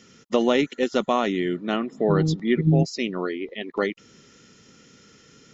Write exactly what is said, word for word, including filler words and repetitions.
The lake is a bayou known for its beautiful scenery and great